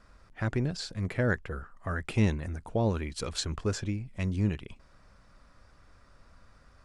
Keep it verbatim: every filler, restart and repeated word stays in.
Happiness and character are akin in the qualities of simplicity and unity.